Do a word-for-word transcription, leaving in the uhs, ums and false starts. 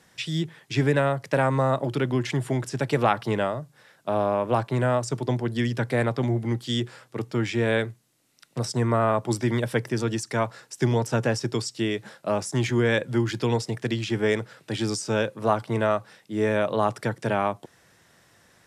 živina, která má autoregulační funkci, tak je vláknina. Vláknina se potom podílí také na tom hubnutí, protože vlastně má pozitivní efekty z hlediska stimulace té sytosti, snižuje využitelnost některých živin, takže zase vláknina je látka, která